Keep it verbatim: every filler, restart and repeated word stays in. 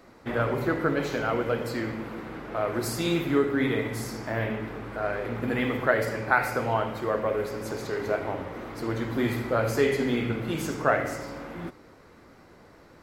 And uh, with your permission, I would like to uh, receive your greetings and uh, in, in the name of Christ and pass them on to our brothers and sisters at home. So would you please uh, say to me, the peace of Christ.